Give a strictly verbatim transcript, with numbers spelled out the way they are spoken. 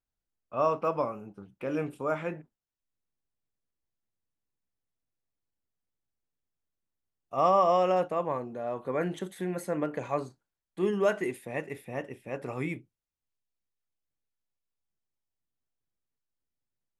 اه طبعا، انت بتتكلم في واحد. اه اه لا طبعا، ده وكمان شفت فيلم مثلا بنك الحظ، طول الوقت افيهات افيهات افيهات رهيب.